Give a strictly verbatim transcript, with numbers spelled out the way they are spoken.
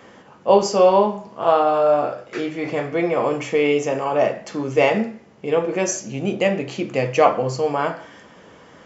also uh if you can bring your own trays and all that to them, you know because you need them to keep their job also mah